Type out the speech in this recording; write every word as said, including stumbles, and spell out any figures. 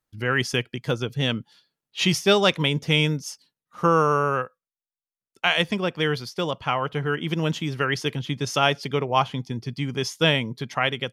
very sick because of him, she still like maintains her. I think like there is still a power to her, even when she's very sick and she decides to go to Washington to do this thing, to try to get